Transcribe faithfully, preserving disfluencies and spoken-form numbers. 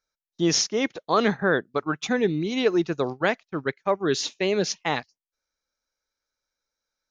He escaped unhurt but returned immediately to the wreck to recover his famous hat.